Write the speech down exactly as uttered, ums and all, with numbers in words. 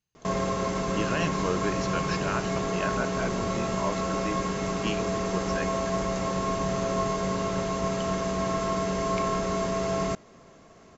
Die Reihenfolge ist beim Start von Neandertal-Motiven aus gesehen gegen die Uhrzeit.